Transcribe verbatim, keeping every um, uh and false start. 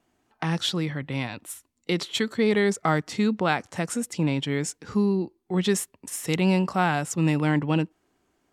actually her dance. Its true creators are two Black Texas teenagers who were just sitting in class when they learned one of